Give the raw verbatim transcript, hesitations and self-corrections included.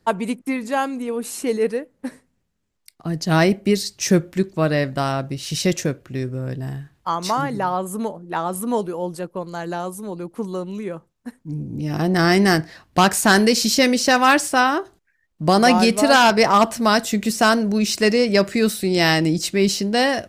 Ha, biriktireceğim diye o şişeleri. Acayip bir çöplük var evde abi. Şişe çöplüğü böyle. Ama Çılgın. lazım o. Lazım oluyor. Olacak, onlar lazım oluyor. Kullanılıyor. Yani aynen. Bak sende şişe mişe varsa bana Var var. getir abi, atma. Çünkü sen bu işleri yapıyorsun yani. İçme işinde